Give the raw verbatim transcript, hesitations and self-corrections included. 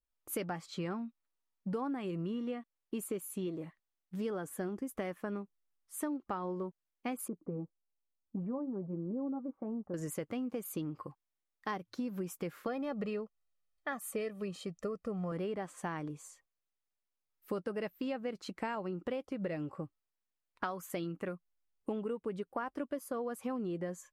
Sebastião, Dona Emília e Cecília, Vila Santo Stefano, São Paulo, S P. Junho de mil novecentos e setenta e cinco. Arquivo Stefânia Abril, Acervo Instituto Moreira Salles. Fotografia vertical em preto e branco. Ao centro, um grupo de quatro pessoas reunidas,